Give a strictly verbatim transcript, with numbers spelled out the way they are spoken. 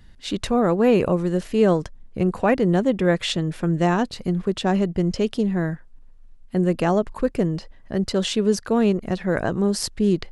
She tore away over the field, in quite another direction from that in which I had been taking her, and the gallop quickened until she was going at her utmost speed.